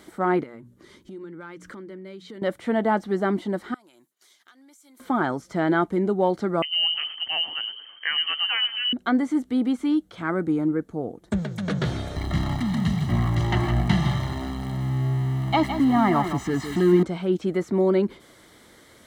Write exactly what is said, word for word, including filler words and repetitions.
Friday. Human rights condemnation of Trinidad's resumption of hanging, and missing files turn up in the Walter Rodney. And this is B B C Caribbean Report. F B I officers flew into Haiti this morning